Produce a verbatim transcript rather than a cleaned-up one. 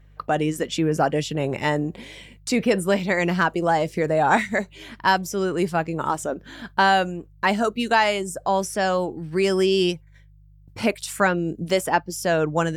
buddies that she was auditioning, and two kids later in a happy life, here they are. Absolutely fucking awesome. Um, I hope you guys also really picked from this episode one of